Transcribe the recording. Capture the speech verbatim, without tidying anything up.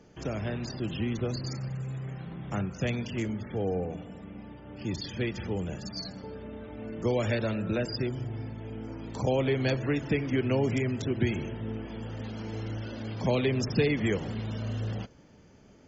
Our hands to Jesus and thank Him for His faithfulness. Go ahead and bless Him. Call Him everything you know Him to be. Call Him Savior.